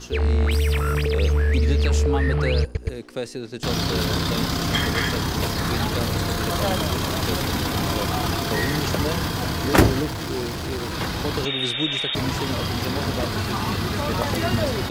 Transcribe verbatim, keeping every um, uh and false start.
I gdy też mamy te kwestie dotyczące powinniśmy po to, żeby wzbudzić takie myślenie o tym, że może bardzo